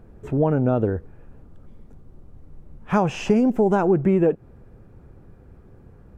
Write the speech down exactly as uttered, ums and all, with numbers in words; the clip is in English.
with one another. How shameful that would be that